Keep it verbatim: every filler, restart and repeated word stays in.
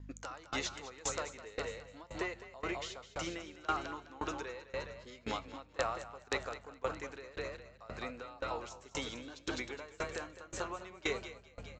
ತಾಯಿಗೆ ಎಷ್ಟು ವಯಸ್ಸಾಗಿದೆ ಮತ್ತೆ ಅವ್ರಿಗೆ ಶಕ್ತಿನೇ ಇಲ್ಲ ಅನ್ನೋದು ನೋಡಿದ್ರೆ ಈಗ ಮತ್ತೆ ಆಸ್ಪತ್ರೆ ಕರ್ಕೊಂಡು ಬರ್ತಿದ್ರೆ ಅದರಿಂದ ಅವ್ರ ಸ್ಥಿತಿ ಇನ್ನಷ್ಟು ಬಿಗಡಾಯಿಸುತ್ತೆ ಅಂತ ಅನ್ಸಲ್ವಾ ನಿಮ್ಗೆ?